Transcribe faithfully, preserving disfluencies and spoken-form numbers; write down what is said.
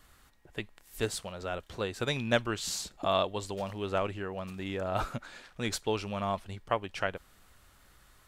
I think this one is out of place. I think Nebris uh, was the one who was out here when the uh, when the explosion went off, and he probably tried to